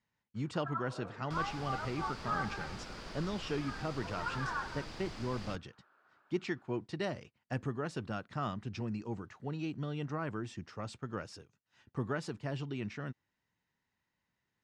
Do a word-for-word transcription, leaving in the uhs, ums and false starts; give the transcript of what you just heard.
You tell Progressive how much you want to pay for car insurance, and they'll show you coverage options that fit your budget. Get your quote today at Progressive dot com to join the over twenty-eight million drivers who trust Progressive. Progressive Casualty Insurance.